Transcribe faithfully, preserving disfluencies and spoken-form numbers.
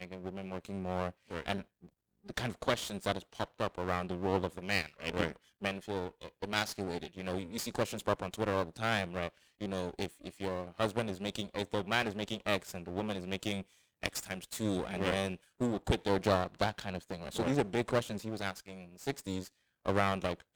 and women working more, right. and the kind of questions that has popped up around the role of the man, right? right. Men feel emasculated. You know, you, you see questions pop up on Twitter all the time, right? You know, if, if your husband is making, if the man is making X and the woman is making X times two, and right. then who will quit their job, that kind of thing, right? So right. these are big questions he was asking in the sixties around, like,